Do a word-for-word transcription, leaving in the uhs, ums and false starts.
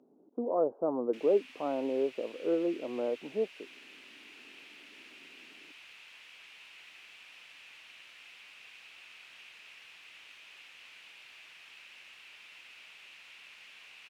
who are some of the great pioneers of early American history.